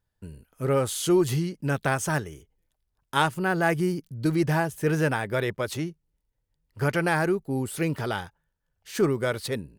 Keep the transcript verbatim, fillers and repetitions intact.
र सोझी नतासाले आफ्ना लागि दुविधा सिर्जना गरेपछि घटनाहरूको शृङ्खला सुरु गर्छिन्।